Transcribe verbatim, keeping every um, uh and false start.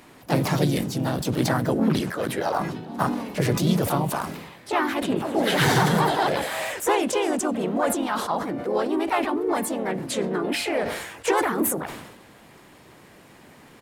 但是它和眼睛呢就被这样一个物理隔绝了啊，这是第一个方法。这样还挺酷的。所以这个就比墨镜要好很多，因为戴上墨镜呢，只能是遮挡组。